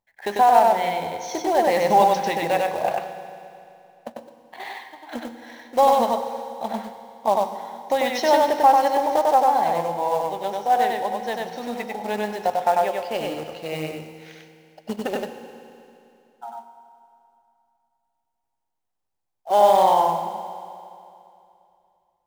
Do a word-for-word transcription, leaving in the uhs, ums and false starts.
그 사람의 시도에 대해서 먼저 얘기를 할 거야. 너, 어, 어, 너 유치원 때 바지 똥 쌌잖아. 이런 거. 너 몇 살에 언제 무슨 옷 입고 그랬는지 나 다 기억해. 이렇게. 어,